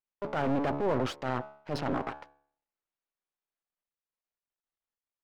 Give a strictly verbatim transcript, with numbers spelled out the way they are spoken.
Jotain, mitä puolustaa, he sanovat.